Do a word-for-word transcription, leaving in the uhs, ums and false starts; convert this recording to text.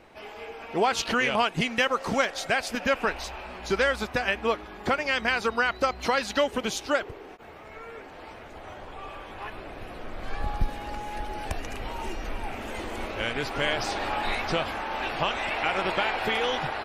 You watch Kareem yeah. Hunt. He never quits. That's the difference. So there's a th and look. Cunningham has him wrapped up. Tries to go for the strip. And this pass to Hunt out of the backfield.